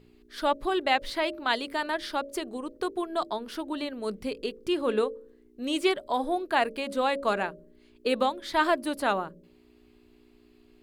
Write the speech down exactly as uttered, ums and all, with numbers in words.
সফল ব্যবসায়িক মালিকানার সবচেয়ে গুরুত্বপূর্ণ অংশগুলির মধ্যে একটি হল নিজের অহংকারকে জয় করা এবং সাহায্য চাওয়া।